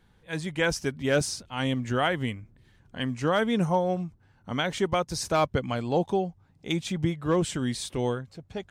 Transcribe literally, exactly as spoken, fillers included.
As you guessed it, yes, I am driving. I'm driving home. I'm actually about to stop at my local H E B grocery store to pick